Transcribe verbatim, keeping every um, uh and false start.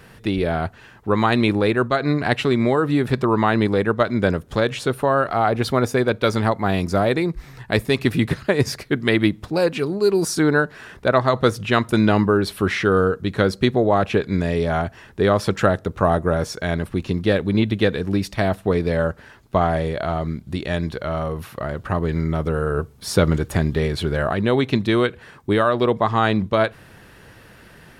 The uh, Remind Me Later button. Actually, more of you have hit the Remind Me Later button than have pledged so far. Uh, I just want to say that doesn't help my anxiety. I think if you guys could maybe pledge a little sooner, that'll help us jump the numbers for sure, because people watch it and they uh, they also track the progress. And if we can get, we need to get at least halfway there by um, the end of uh, probably another seven to ten days or there. I know we can do it. We are a little behind, but